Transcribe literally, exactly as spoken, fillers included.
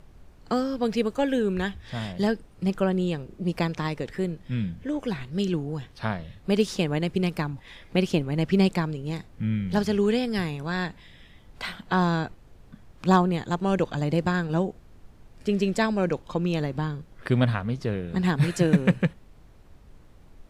เออบางทีมันก็ลืมนะแล้วในกรณีอย่างมีการตายเกิดขึ้นลูกหลานไม่รู้อ่ะใช่ไม่ได้เขียนไว้ในพินัยกรรมไม่ได้เขียนไว้ในพินัยกรรมอย่างเงี้ยเราจะรู้ได้ยังไงว่าเราเนี่ยรับมรดกอะไรได้บ้างแล้วจริงๆเจ้ามรดกเขามีอะไรบ้างคือมันหาไม่เจอมันหาไม่เจอ